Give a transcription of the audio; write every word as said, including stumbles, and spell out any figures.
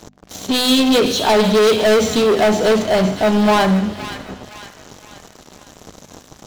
C H I J S U S S S M one.